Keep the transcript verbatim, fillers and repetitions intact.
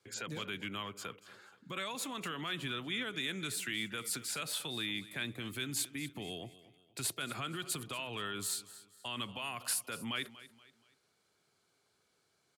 accept, yeah. what they do not accept. But I also want to remind you that we are the industry that successfully can convince people to spend hundreds of dollars on a box that might